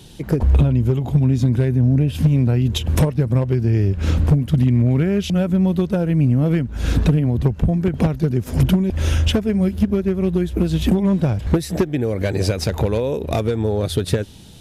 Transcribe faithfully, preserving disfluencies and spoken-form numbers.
Că la nivelul comunei Sâncraie de Mureș, fiind aici foarte aproape de punctul din Mureș, noi avem o dotare minimă. Avem trei motopompe, partea de furtune și avem o echipă de vreo doisprezece voluntari. Noi suntem bine organizați acolo, avem o asociație